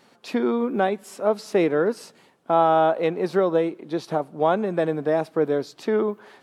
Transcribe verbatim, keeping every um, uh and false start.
two nights of Seders. Uh, in Israel, they just have one, and then in the diaspora, there's two.